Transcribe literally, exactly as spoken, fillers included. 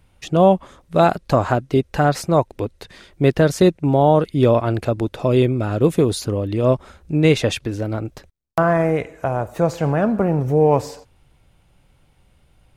آشنا و تا حدی ترسناک بود. میترسید مار یا عنکبوت‌های معروف استرالیا نیشش بزنند. My uh, first remembering was